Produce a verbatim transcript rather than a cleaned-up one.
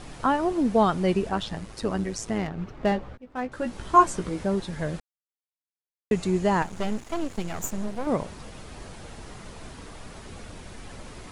I only want Lady Ushant to understand that if I could possibly go to her, to do that than anything else in the world.